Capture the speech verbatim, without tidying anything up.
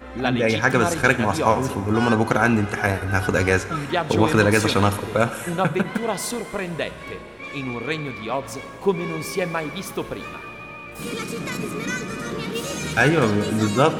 عندي اي حاجه بس خارج مع اصحابي فبقول لهم انا بكره عندي امتحان هاخد اجازه واخد الاجازه عشان اخرج بقى. Un'avventura sorprendente in un regno di Oz come non si è mai visto prima. ايوه بالظبط